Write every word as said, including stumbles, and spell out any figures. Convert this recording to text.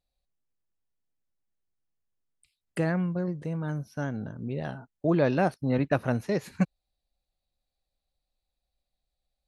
Crumble de manzana. Mira, ulala, señorita francés.